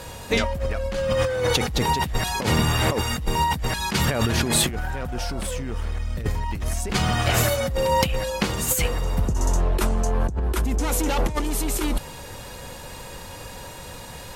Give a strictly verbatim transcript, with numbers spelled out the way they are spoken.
Yep, yep. Check, check, check. Oh, oh. Frère de chaussures, frère de chaussures. F D C. F D C. Dites-moi si la police ici.